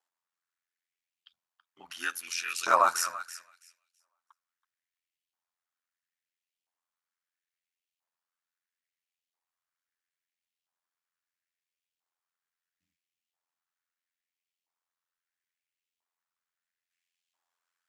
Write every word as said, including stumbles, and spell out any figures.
O Guia dos Mochileiros da Galáxia.